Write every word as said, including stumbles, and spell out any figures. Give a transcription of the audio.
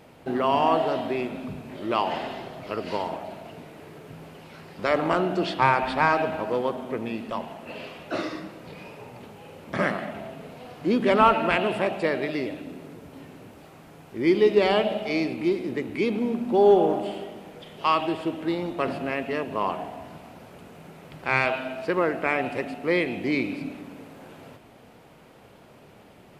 Laws of the law or God. Dharmantu sakshat bhagavat pranitam. You cannot manufacture religion. Religion is the given course of the Supreme Personality of God. I have several times explained this.